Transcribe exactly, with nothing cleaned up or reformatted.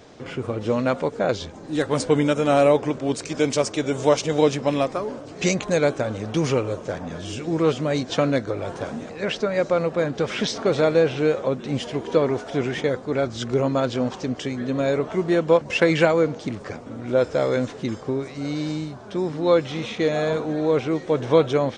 Przychodzą na pokazy. Jak pan wspomina ten Aeroklub Łódzki, ten czas, kiedy właśnie w Łodzi pan latał? Piękne latanie, dużo latania, urozmaiconego latania. Zresztą ja panu powiem, to wszystko zależy od instruktorów, którzy się akurat zgromadzą w tym czy innym aeroklubie, bo przejrzałem kilka, latałem w kilku i tu w Łodzi się ułożył pod wodzą